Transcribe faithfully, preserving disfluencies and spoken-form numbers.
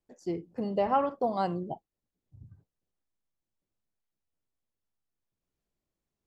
그치? 근데 하루 동안이야.